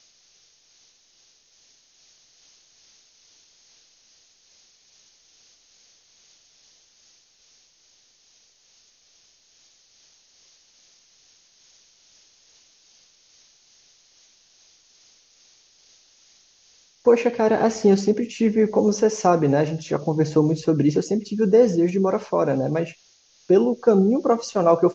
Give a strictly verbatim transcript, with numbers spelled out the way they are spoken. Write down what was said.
Poxa, cara, assim, eu sempre tive, como você sabe, né? A gente já conversou muito sobre isso, eu sempre tive o desejo de morar fora, né? Mas pelo caminho profissional que eu